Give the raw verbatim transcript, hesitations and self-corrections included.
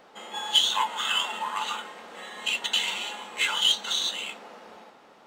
Somehow or other, it came just the same.